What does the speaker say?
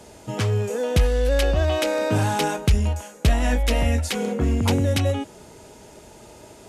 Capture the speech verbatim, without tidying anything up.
Happy birthday to me.